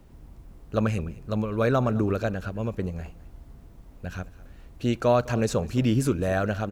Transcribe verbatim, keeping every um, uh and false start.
เรามาเห็นเราไว้เรามาดูแล้วกันนะครับว่ามันเป็นยังไงนะครับพี่ก็ทำในส่วนพี่ดีที่สุดแล้วนะครับ